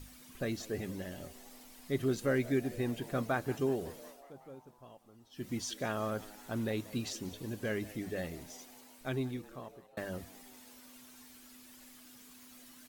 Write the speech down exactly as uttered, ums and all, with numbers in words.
place for him now. It was very good of him to come back at all, but both apartments should be scoured and made decent in a very few days, and a new carpet down.